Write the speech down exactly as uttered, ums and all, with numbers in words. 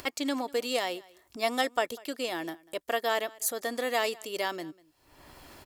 എല്ലാറ്റിനുമുപരിയായി ഞങ്ങൾ പഠിക്കുകയാണ് എപ്രകാരം സ്വതന്ത്രരായിത്തീരാമെന്ന്.